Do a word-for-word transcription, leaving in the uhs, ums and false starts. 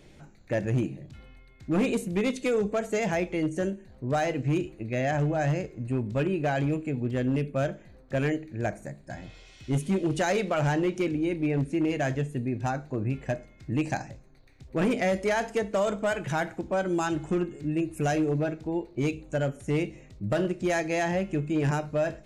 कर रही है। वहीं इस ब्रिज के ऊपर से हाई टेंशन वायर भी गया हुआ है, जो बड़ी गाड़ियों के गुजरने पर करंट लग सकता है। इसकी ऊंचाई बढ़ाने के लिए बीएमसी ने राजस्व विभाग को भी खत लिखा है। वहीं एहतियात के तौर पर घाटकोपर मानखुर्द लिंक फ्लाईओवर को एक तरफ से बंद किया गया है, क्योंकि यहां पर